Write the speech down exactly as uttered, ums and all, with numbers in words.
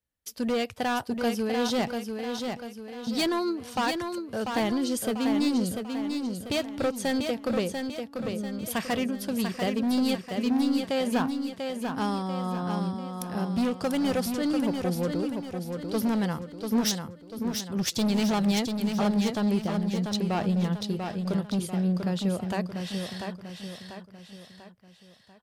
studie, která studie, ukazuje, která že, ukazuje, že jenom fakt jenom ten, že se vymění, se vymění pět procent jakoby, jakoby sacharidů, co víte, vyměníte, vyměníte je za, za uh, bílkoviny rostlinného původu, to znamená, to znamená luš, luštěniny hlavně, ale může tam být třeba i nějaký konopný semínka, že jo, a tak.